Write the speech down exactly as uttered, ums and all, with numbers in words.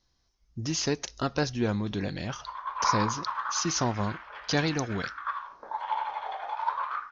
dix-sept impasse du Hameau de la Mer, treize, six cent vingt, Carry-le-Rouet